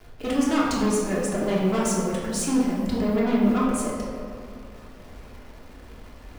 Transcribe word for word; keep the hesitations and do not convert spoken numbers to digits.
It was not to be supposed that Lady Russell would pursue him to their renewing opposite.